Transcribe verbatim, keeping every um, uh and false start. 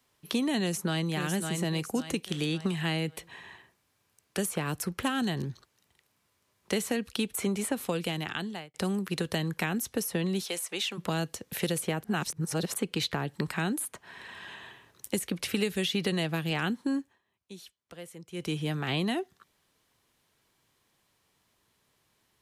Beginn eines neuen Jahres ist eine gute Gelegenheit, das Jahr zu planen. Deshalb gibt es in dieser Folge eine Anleitung, wie du dein ganz persönliches Vision Board für das Jahr zwanzig gestalten kannst. Es gibt viele verschiedene Varianten. Ich präsentiere dir hier meine.